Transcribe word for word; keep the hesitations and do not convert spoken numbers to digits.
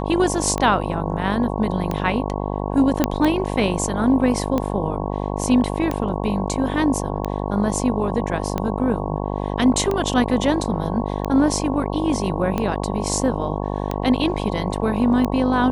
He was a stout young man of middling height, who with a plain face and ungraceful form seemed fearful of being too handsome unless he wore the dress of a groom, and too much like a gentleman unless he were easy where he ought to be civil, and impudent where he might be allowed